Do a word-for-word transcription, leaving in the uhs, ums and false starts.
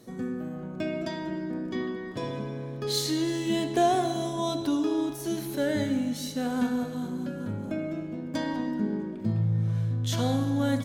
十月的我独自飞翔，窗外